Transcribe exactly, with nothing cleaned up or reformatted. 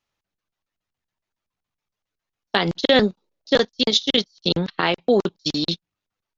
反正这件事情还不急